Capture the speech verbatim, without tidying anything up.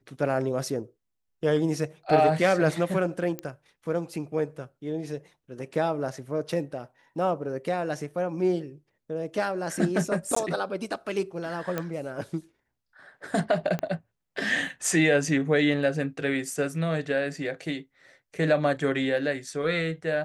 tutorial de animación. Y alguien dice, ¿pero de Ah, qué sí. hablas? No fueron treinta, fueron cincuenta. Y uno dice, ¿pero de qué hablas? Si fue ochenta. No, ¿pero de qué hablas? Si fueron mil. ¿Pero de qué hablas? Si hizo toda Sí. la petita película la colombiana. Sí, así fue. Y en las entrevistas, no, ella decía que, que la mayoría la hizo ella,